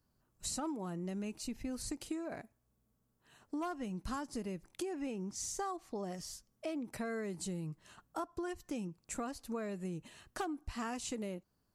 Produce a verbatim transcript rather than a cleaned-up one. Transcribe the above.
Someone that makes you feel secure. Loving, positive, giving, selfless, encouraging, uplifting, trustworthy, compassionate,